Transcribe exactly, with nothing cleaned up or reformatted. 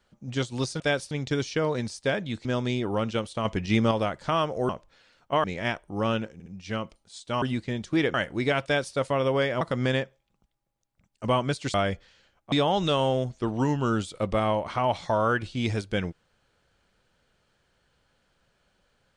just listen to that listening to the show instead, you can email me runjumpstomp at gmail dot com or or me at runjumpstomp. Or you can tweet it. All right, we got that stuff out of the way. I'll talk a minute about Mister Sai. We all know the rumors about how hard he has been